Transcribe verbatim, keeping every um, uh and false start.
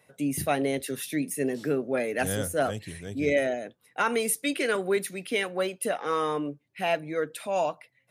these financial streets in a good way. That's yeah, what's up. Thank you. Thank you. Yeah. I mean, speaking of which, we can't wait to um have your talk